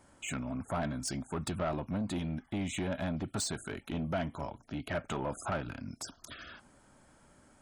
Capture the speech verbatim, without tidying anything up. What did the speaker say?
on financing for development in Asia and the Pacific in Bangkok, the capital of Thailand.